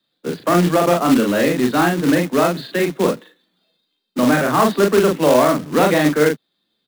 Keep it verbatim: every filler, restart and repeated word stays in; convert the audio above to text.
The sponge rubber underlay designed to make rugs stay put. No matter how slippery the floor, Rug Anchor